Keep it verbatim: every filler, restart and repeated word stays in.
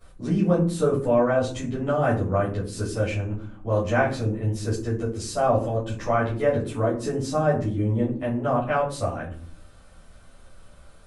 Lee went so far as to deny the right of secession, while Jackson insisted that the South ought to try to get its rights inside the Union and not outside.